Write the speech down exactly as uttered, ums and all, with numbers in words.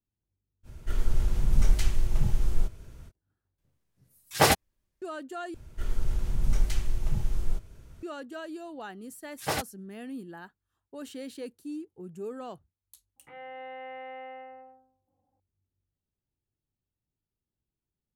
Ojú ọjọ́ yóò wà ní Celsius mẹ́rìnlá, ó ṣeéṣe kí òjò rọ̀.